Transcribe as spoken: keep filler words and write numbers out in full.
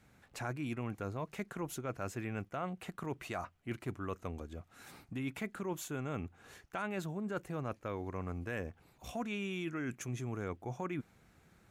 자기 이름을 따서 케크롭스가 다스리는 땅 케크로피아 이렇게 불렀던 거죠. 근데 이 케크롭스는 땅에서 혼자 태어났다고 그러는데 허리를 중심으로 해갖고 허리